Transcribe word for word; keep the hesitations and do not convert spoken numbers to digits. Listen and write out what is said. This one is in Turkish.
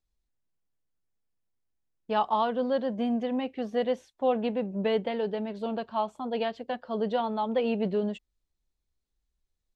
Ya ağrıları dindirmek üzere spor gibi bir bedel ödemek zorunda kalsan da gerçekten kalıcı anlamda iyi bir dönüş